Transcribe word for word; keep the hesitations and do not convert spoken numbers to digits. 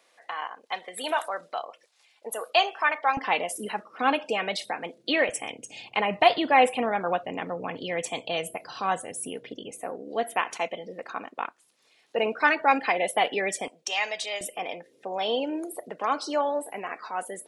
um, emphysema or both. And so in chronic bronchitis, you have chronic damage from an irritant. And I bet you guys can remember what the number one irritant is that causes C O P D. So what's that? Type it into the comment box. But in chronic bronchitis, that irritant damages and inflames the bronchioles, and that causes